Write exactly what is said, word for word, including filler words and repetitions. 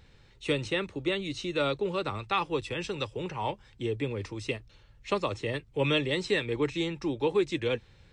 选前普遍预期的共和党大获全胜的红潮也并未出现。稍早前，我们连线美国之音驻国会记者